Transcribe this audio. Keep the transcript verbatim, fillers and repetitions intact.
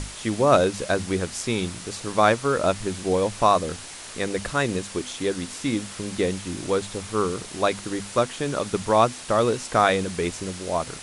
She was, as we have seen, the survivor of his royal father, and the kindness which she had received from Genji was to her like the reflection of the broad starlit sky in a basin of water.